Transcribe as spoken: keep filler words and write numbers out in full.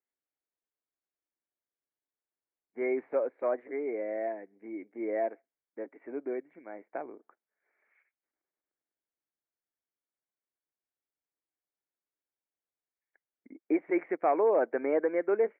Veio só, só de ver, é, de, vieram. Deve ter sido doido demais, tá louco. Esse aí que você falou, ó, também é da minha adolescência.